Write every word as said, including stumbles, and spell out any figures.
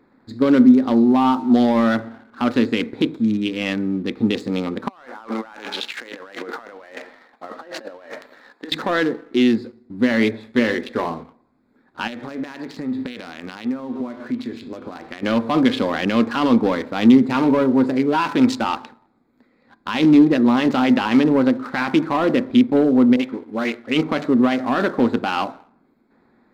is going to be a lot more, how should I say, picky in the conditioning on the card. I would rather just trade a regular card away or price it away. This card is very, very strong. I play Magic since beta, and I know what creatures look like. I know Fungasaur. I know Tamagorth. I knew Tamagorth was a laughing stock. I knew that Lion's Eye Diamond was a crappy card that people would make, write, InkQuest would write articles about.